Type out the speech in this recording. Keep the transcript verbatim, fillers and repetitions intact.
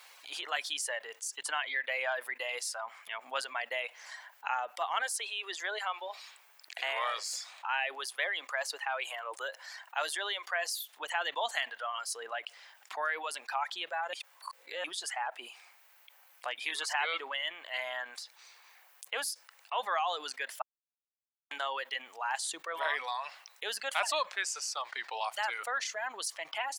he, like he said, it's it's not your day every day, so, you know, it wasn't my day. Uh, but honestly, he was really humble. He and was. I was very impressed with how he handled it. I was really impressed with how they both handled it, honestly. Like, Poirier wasn't cocky about it. He was just happy. Like, he was just happy good. to win, and it was, overall, it was a good fight. Even though it didn't last super long. Very long. It was a good fight. That's what pisses some people off, that too. That first round was fantastic.